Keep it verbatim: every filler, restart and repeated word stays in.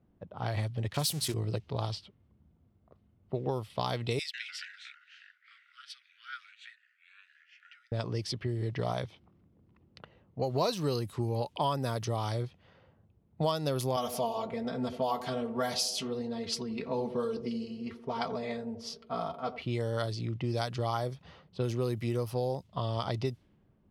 that I have been accustomed to over like the last four or five days, basically. That Lake Superior drive. What was really cool on that drive, one, there was a lot of fog, and, and the fog kind of rests really nicely over the flatlands uh, up here as you do that drive. So it was really beautiful. Uh, I did